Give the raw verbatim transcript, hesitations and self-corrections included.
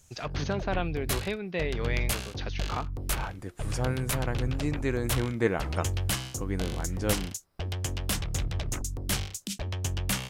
아, 부산 사람들도 해운대 여행도 자주 가? 아 근데 부산 사람 현지인들은 해운대를 안 가. 거기는 완전